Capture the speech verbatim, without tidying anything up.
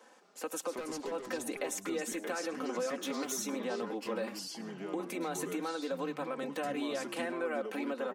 State ascoltando un podcast di S B S Italian, con voi oggi Massimiliano Bupole. Ultima settimana di lavori parlamentari a Canberra prima della